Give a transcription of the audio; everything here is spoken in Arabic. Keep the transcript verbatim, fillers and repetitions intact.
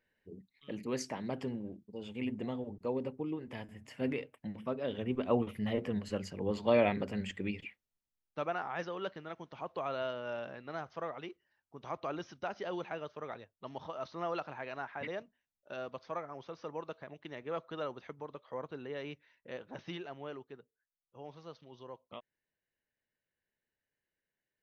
مم. التويست عامة وتشغيل الدماغ والجو ده كله، انت هتتفاجئ مفاجأة غريبة قوي في نهاية المسلسل. هو صغير عامة مش كبير. طب انا عايز اقول لك ان انا كنت حاطه على ان انا هتفرج عليه. كنت حاطه على الليست بتاعتي اول حاجه هتفرج عليها لما خ... اصل انا اقول لك على حاجه. انا حاليا آه، بتفرج على مسلسل برضك ممكن يعجبك كده لو بتحب برضك حوارات اللي هي ايه، آه، غسيل الاموال وكده. هو مسلسل اسمه اوزراك.